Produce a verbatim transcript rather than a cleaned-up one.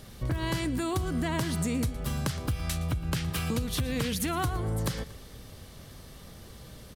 Пройдут дожди, лучше ждет